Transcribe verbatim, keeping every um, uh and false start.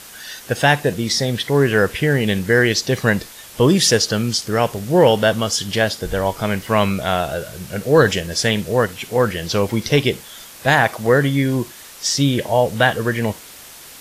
The fact that these same stories are appearing in various different belief systems throughout the world, that must suggest that they're all coming from uh, an origin, the same or origin. So if we take it back, where do you see all that original